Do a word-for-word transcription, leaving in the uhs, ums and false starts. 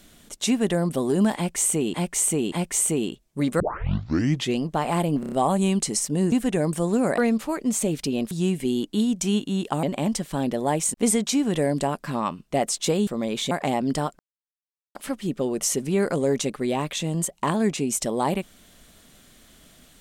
Juvederm Voluma X C, X C, X C. Reversal by adding volume to smooth Juvederm Volure for important safety and U V, E D E R, and to find a license. Visit Juvederm dot com. That's J formation M dot com. For people with severe allergic reactions, allergies to light